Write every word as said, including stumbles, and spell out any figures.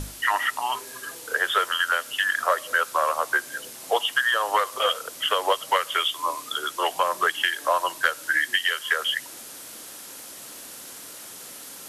coşku hesab edirəm ki, hakimiyyət narahat edir. otuz bir yanvarda Müsavat Partiyasının Novxanındakı anım tədbiri digər siyasi